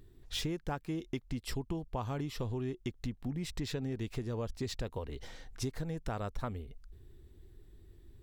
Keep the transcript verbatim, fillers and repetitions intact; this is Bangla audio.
সে তাকে একটি ছোট পাহাড়ি শহরে একটি পুলিশ স্টেশনে রেখে যাওয়ার চেষ্টা করে, যেখানে তারা থামে।